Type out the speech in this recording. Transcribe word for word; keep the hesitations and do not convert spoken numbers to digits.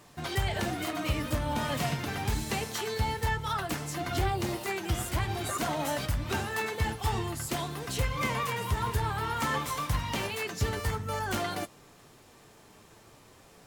Ne önemi var? Beklemem artık, gel beni sen sar. Böyle olsun kimlere zarar? Ey canımın